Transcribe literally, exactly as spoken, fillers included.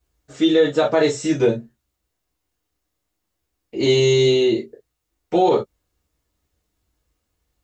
filha desaparecida. E, pô,